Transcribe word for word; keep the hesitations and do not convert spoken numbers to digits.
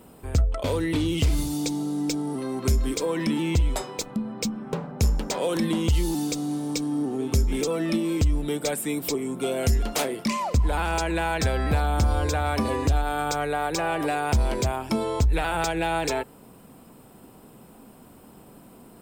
Only you, baby, only you. Only you, baby, only you. Make I sing for you, girl. Aye. La la la la la la la la la la la la la.